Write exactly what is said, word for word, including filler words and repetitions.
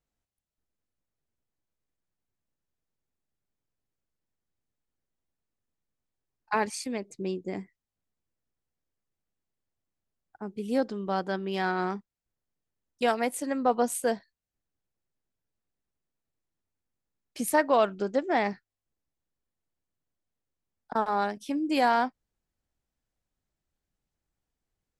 Arşimet miydi? Aa, biliyordum bu adamı ya. Geometrinin babası. Pisagor'du değil mi? Aa, kimdi ya?